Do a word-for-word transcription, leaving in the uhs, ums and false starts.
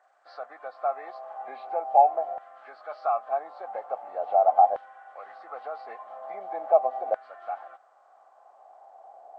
सभी दस्तावेज digital form में है, जिसका सावधानी से बैकअप लिया जा रहा है और इसी वजह से तीन दिन का वक्त लग सकता है।